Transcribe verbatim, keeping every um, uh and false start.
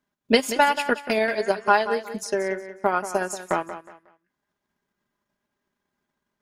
Mismatch repair is a highly conserved process from